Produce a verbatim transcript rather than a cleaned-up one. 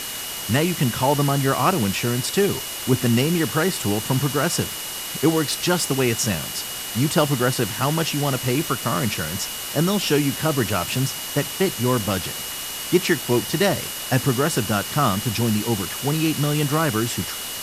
Now you can call them on your auto insurance too with the Name Your Price tool from Progressive. It works just the way it sounds. You tell Progressive how much you want to pay for car insurance, and they'll show you coverage options that fit your budget. Get your quote today at Progressive dot com to join the over twenty-eight million drivers who